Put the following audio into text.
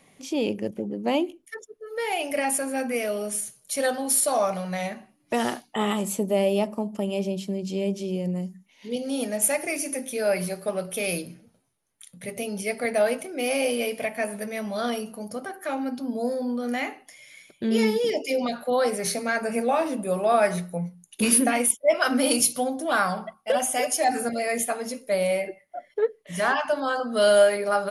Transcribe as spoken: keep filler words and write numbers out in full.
Diga, tudo bem? Bem, graças a Deus. Tirando o sono, né? Ah, ah, isso daí acompanha a gente no dia a dia, né? Menina, você acredita que hoje eu coloquei, pretendi acordar oito e meia, ir para casa da minha mãe com toda a calma do mundo, né? E Hum. aí eu tenho uma coisa chamada relógio biológico que está extremamente pontual. Era sete horas da manhã, eu estava de pé, já tomando banho,